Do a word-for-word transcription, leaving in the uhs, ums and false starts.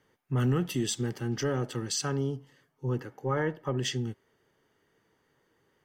Manutius met Andrea Torresani, who had acquired publishing.